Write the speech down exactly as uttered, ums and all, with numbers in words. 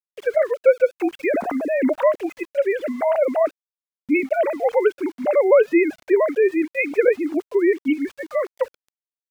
Mitä tarkoittaa tutkijana menee mukaan tutkittaviensa maailmaan? Niinpä olen osallistunut monenlaisiin tilanteisiin, enkeleihin, uskojen ihmisten kanssa.